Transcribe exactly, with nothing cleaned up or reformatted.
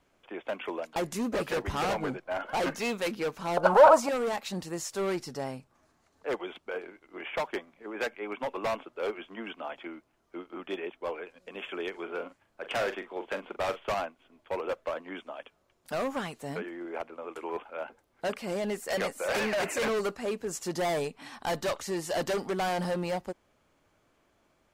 the essential London. I do beg okay, your pardon. With it now. I do beg your pardon. What was your reaction to this story today? It was uh, it was shocking. It was it was not the Lancet though. It was Newsnight who who, who did it. Well, initially it was a, a charity called Sense About Science, and followed up by Newsnight. Oh right then. So you had another little. Uh, okay, and it's and it's in, it's in all the papers today. Uh, doctors uh, don't rely on homeopathy.